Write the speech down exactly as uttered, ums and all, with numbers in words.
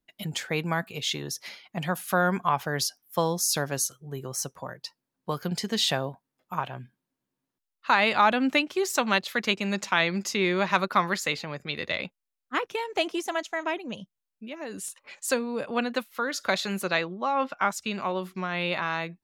and trademark issues, and her firm offers full-service legal support. Welcome to the show, Autumn. Hi, Autumn. Thank you so much for taking the time to have a conversation with me today. Hi, Kim. Thank you so much for inviting me. Yes. So one of the first questions that I love asking all of my uh,